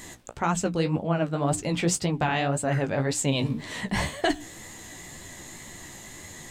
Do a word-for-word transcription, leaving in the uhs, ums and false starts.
possibly one of the most interesting bios I have ever seen.